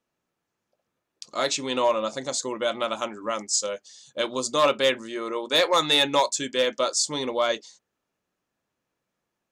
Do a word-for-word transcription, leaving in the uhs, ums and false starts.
I actually went on and I think I scored about another one hundred runs, so it was not a bad review at all. That one there, not too bad, but swinging away.